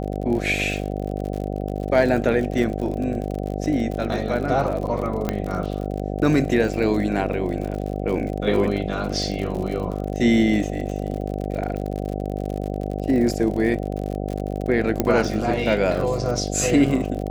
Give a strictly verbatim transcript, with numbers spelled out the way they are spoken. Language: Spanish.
Ush. Para adelantar el tiempo. Mm, sí, tal vez para adelantar. ¿Adelantar o rebobinar? No mentiras, rebobinar, rebobinar. Rebobinar, rebobinar sí, obvio. Sí, sí, sí, claro. Sí, usted puede, puede recuperar sus cagadas. Cosas, pero sí.